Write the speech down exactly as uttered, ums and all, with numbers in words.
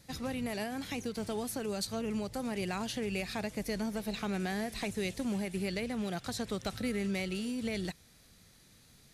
أخبارنا الآن، حيث تتواصل أشغال المؤتمر العاشر لحركة النهضة في الحمامات، حيث يتم هذه الليلة مناقشة التقرير المالي لل